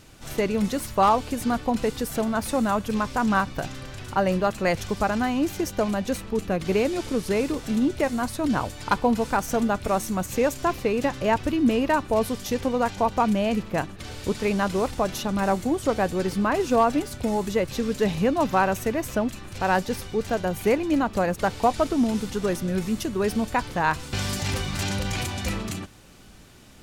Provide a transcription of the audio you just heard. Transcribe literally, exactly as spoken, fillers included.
seriam desfalques na competição nacional de mata-mata. Além do Atlético Paranaense, estão na disputa Grêmio, Cruzeiro e Internacional. A convocação da próxima sexta-feira é a primeira após o título da Copa América. O treinador pode chamar alguns jogadores mais jovens com o objetivo de renovar a seleção para a disputa das eliminatórias da Copa do Mundo de dois mil e vinte e dois no Catar.